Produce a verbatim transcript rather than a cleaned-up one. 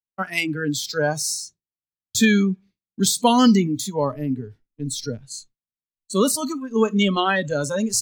our anger and stress to responding to our anger and stress. So let's look at what Nehemiah does. I think it's